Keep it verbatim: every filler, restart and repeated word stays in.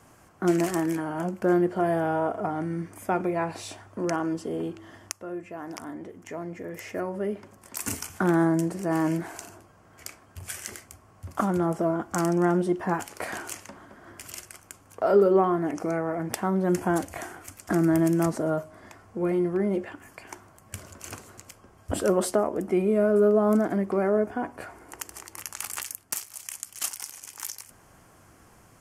And then uh, Burnley player um, Fabregas, Ramsey, Bojan and Jonjo Shelvey. And then another Aaron Ramsey pack, a Lallana, Aguero and Townsend pack, and then another Wayne Rooney pack. So we'll start with the uh, Lallana and Aguero pack.